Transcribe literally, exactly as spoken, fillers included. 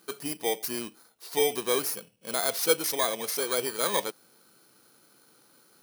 the people to full devotion. And I've said this a lot. I'm going to say it right here because I don't know if it